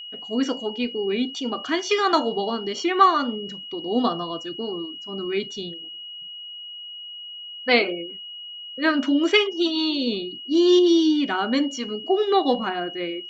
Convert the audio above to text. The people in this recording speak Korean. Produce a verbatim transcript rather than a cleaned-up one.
거기서 거기고 웨이팅 막 한 시간 하고 먹었는데 실망한 적도 너무 많아가지고 저는 웨이팅. 네. 왜냐면 동생이 이 라멘집은 꼭 먹어봐야 돼.